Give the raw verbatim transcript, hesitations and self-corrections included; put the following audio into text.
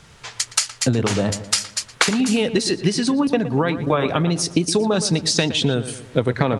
a little there. Can you hear this? Is, this has always been a great way. I mean, it's it's almost an extension of of a kind of